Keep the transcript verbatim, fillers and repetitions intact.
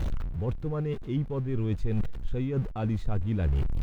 বর্তমানে এই পদে রয়েছেন সৈয়দ আলী শাহ গিলানী।